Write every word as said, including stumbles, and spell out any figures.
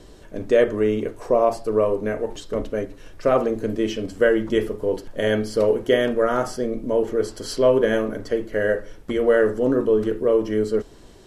and debris across the road network, which is going to make travelling conditions very difficult. And so again, we're asking motorists to slow down and take care, be aware of vulnerable road users.